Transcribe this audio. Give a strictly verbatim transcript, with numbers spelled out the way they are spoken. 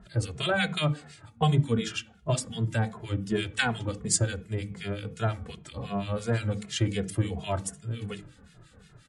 ez a találka, amikor is azt mondták, hogy támogatni szeretnék Trumpot az elnökségért folyó harc, vagy